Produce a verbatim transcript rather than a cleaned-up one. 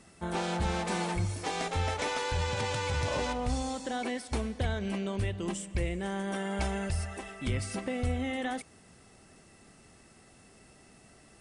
Otra vez contándome tus penas y esperas